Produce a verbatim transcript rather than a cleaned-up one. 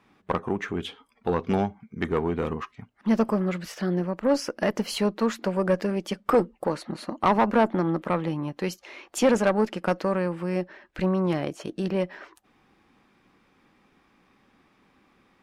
прокручивать полотно беговой дорожки. У меня такой, может быть, странный вопрос. Это все то, что вы готовите к космосу, а в обратном направлении, то есть те разработки, которые вы применяете, или